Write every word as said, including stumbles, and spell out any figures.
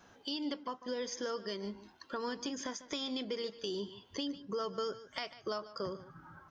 In the popular slogan promoting sustainability, think global, act local.